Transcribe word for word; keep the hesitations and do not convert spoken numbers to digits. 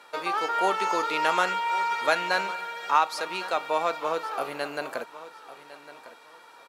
सभी को कोटि कोटि नमन वंदन। आप सभी का बहुत बहुत अभिनंदन करते